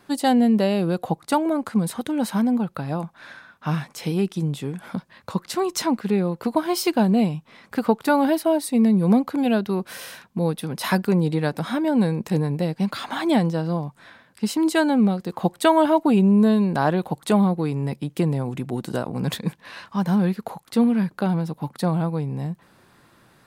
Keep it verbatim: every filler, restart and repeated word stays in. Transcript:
나쁘지 않는데 왜 걱정만큼은 서둘러서 하는 걸까요? 아, 제 얘기인 줄. 걱정이 참 그래요. 그거 한 시간에 그 걱정을 해소할 수 있는 요만큼이라도 뭐 좀 작은 일이라도 하면은 되는데 그냥 가만히 앉아서 심지어는 막 걱정을 하고 있는 나를 걱정하고 있네, 있겠네요. 우리 모두 다 오늘은. 아, 난 왜 이렇게 걱정을 할까 하면서 걱정을 하고 있는.